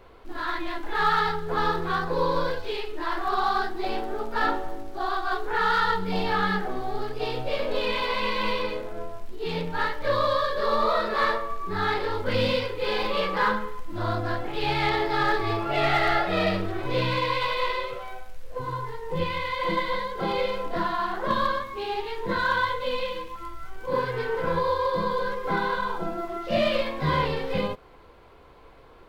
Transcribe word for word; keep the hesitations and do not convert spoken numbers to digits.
Знамя братства могучих народных руках, слово правды орудий сильней. Есть повсюду у нас, на любых берегах, много преданных верных друзей. Много светлых дорог перед нами, будем трудно учиться и жить.